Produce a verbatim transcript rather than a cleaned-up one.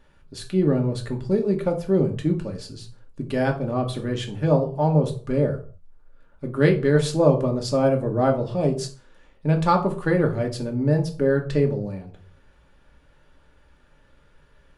The ski run was completely cut through in two places, the gap and Observation Hill almost bare, a great bare slope on the side of Arrival Heights, and on top of Crater Heights an immense bare tableland.